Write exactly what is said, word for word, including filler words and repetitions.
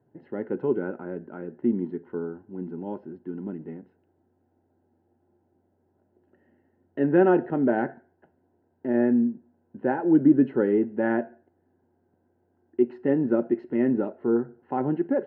That's right. Cause I told you I, I had I had theme music for Wins and Losses, doing the money dance. And then I'd come back, and that would be the trade that extends up, expands up for five hundred pips.